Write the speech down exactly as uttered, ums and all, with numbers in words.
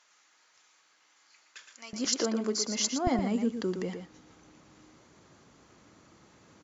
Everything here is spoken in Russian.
найди что нибудь смешное на ютубе